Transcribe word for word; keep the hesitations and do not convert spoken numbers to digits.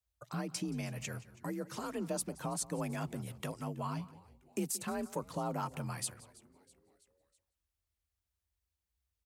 I T manager, are your cloud investment costs going up and you don't know why? It's time for Cloud Optimizer.